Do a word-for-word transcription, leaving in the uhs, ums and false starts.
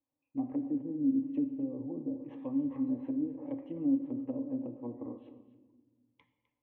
На протяжении истекшего года Исполнительный совет активно обсуждал этот вопрос.